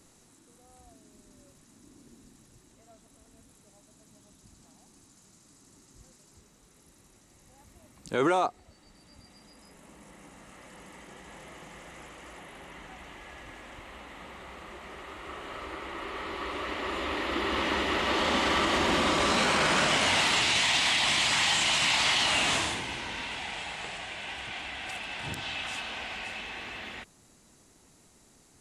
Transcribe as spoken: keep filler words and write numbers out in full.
Parce que là, euh, et là j'entends rien dire qu'il y aura pas de garage différent. Et voilà.